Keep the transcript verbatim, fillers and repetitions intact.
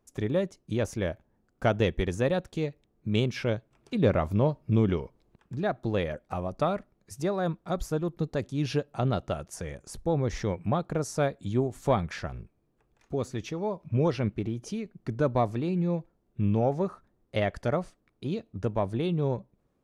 стрелять, если КД перезарядки меньше или равно нулю. Для Player Avatar сделаем абсолютно такие же аннотации с помощью макроса uFunction, после чего можем перейти к добавлению новых акторов и добавлению